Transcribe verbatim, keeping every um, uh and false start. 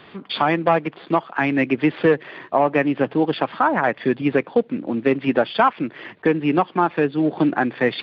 Scheinbar gibt es noch eine gewisse organisatorische Freiheit für diese Gruppen. Und wenn sie das schaffen, können sie nochmal versuchen, an verschiedenen